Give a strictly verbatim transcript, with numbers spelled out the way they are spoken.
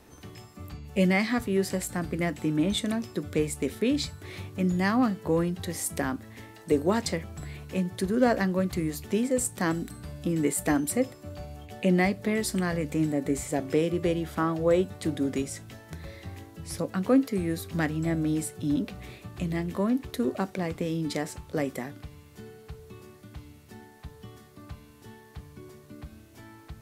And I have used a Stampin' Up! Dimensional to paste the fish, and now I'm going to stamp the water. And to do that, I'm going to use this stamp in the stamp set, and I personally think that this is a very very fun way to do this. So I'm going to use Marina Mist ink, and I'm going to apply the ink just like that.